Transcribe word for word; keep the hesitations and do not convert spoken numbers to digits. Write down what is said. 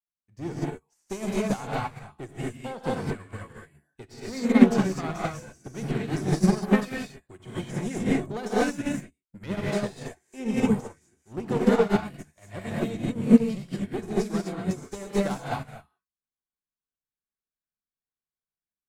Do Stanley dot com is the ultimate no-brainer. It's streamlined to the process to make your business more efficient, which makes you less busy. Mail, invoices, legal documents, and everything you need to keep your business running with Stanley dot com.